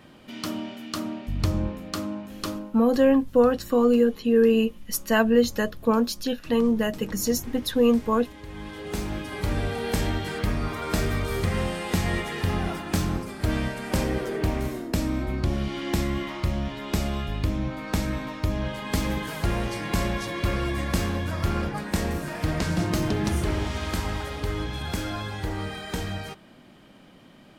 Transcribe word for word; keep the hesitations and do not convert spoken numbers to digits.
Modern portfolio theory established that quantitative link that exists between portfolios